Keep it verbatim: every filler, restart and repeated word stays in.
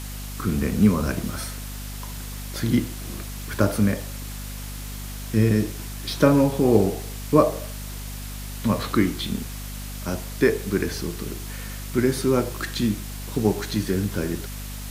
訓練にもなります。次ふたつめ、えー、下の方は、まあ、服位置にあってブレスを取る。ブレスは口ほぼ口全体で